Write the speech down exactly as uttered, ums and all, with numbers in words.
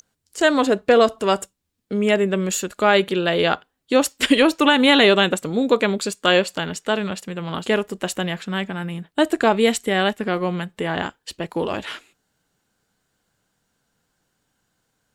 semmoiset pelottavat mietintämyssyt kaikille, ja jos, jos tulee mieleen jotain tästä mun kokemuksesta tai jostain näistä tarinoista, mitä me ollaan kerrottu tästä jakson aikana, niin laittakaa viestiä ja laittakaa kommenttia ja spekuloidaan.